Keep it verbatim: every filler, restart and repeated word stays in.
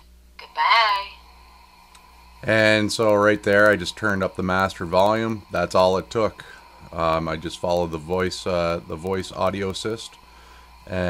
Goodbye. And so right there, I just turned up the master volume. That's all it took. Um, I just followed the voice, uh, the voice audio assist, and